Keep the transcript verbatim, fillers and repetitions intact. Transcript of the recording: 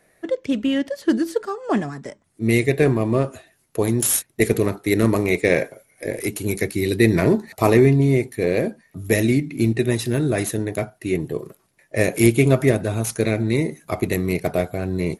ඔබට තිබිය යුතු සුදුසුකම් මොනවද? මේකට මම පොයින්ට්ස් දෙක තුනක් තියෙනවා. මම ඒක එකින් එක කියලා දෙන්නම්. පළවෙනි එක valid international license එකක් තියෙන්න ඕන. ඒකෙන් අපි අදහස් කරන්නේ අපි දැන් මේ කතා කරන්නේ